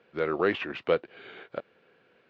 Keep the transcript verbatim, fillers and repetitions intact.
that are racers. But uh,